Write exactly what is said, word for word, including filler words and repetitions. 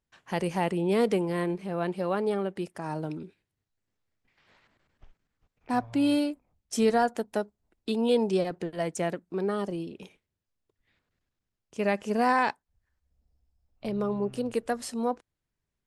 hari-harinya dengan hewan-hewan yang lebih kalem. Oh, Tapi Gerald tetap ingin dia belajar menari. Kira-kira emang mungkin hmm, kita semua